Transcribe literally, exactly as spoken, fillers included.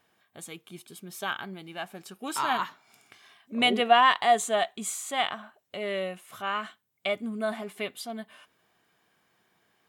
altså ikke giftes med zaren, men i hvert fald til Rusland. Ah. Men oh. det var altså især øh, fra atten halvfemserne,